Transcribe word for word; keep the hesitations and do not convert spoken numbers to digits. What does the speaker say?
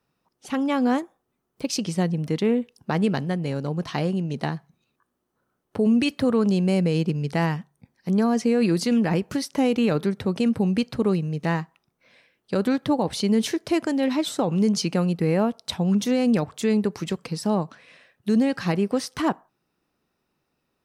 상냥한 택시 기사님들을 많이 만났네요. 너무 다행입니다. 봄비토로님의 메일입니다. 안녕하세요. 요즘 라이프 스타일이 여둘톡인 봄비토로입니다. 여둘톡 없이는 출퇴근을 할 수 없는 지경이 되어 정주행, 역주행도 부족해서 눈을 가리고 스탑!